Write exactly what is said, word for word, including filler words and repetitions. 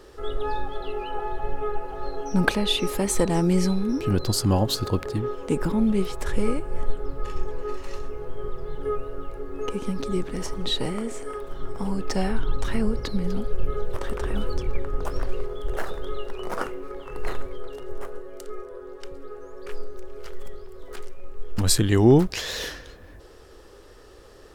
Donc là, je suis face à la maison. Puis maintenant, c'est marrant parce que c'est trop petit. Des grandes baies vitrées. Quelqu'un qui déplace une chaise en hauteur, très haute maison, très très haute. Moi, c'est Léo.